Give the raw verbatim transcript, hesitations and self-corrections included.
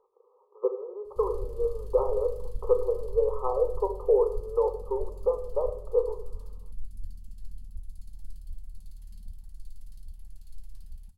The Middle Indian diet contains a high proportion of fruits and vegetables.